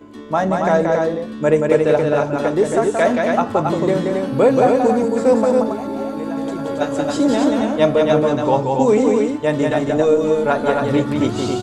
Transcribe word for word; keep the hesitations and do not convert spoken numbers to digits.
Manakala mereka telah melakukan desakan apabila berlakunya kematian bangsa Cina yang bernama Gokui yang didakwa rakyat British.